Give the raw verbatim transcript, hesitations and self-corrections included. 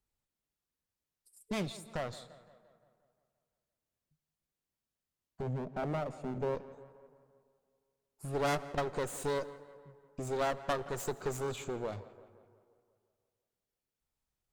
Fiş, taş. Hı hı. Ama şimdi Ziraat Bankası, Ziraat Bankası Kızıl Şube.